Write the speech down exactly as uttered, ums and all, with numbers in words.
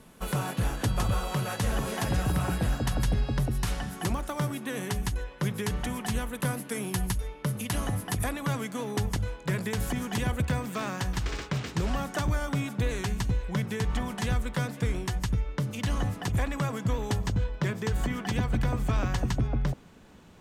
No matter where we dey, we dey do the African thing. Anywhere we go, then they feel the African vibe. No matter where we dey, we dey do the African thing. Anywhere we go, then they feel the African vibe.